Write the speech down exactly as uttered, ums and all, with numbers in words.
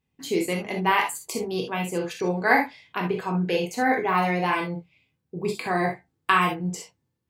choosing, and that's to make myself stronger and become better rather than weaker and